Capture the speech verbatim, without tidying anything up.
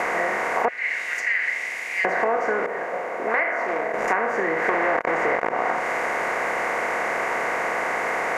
Sportstid, mens vi samtidig følger S F.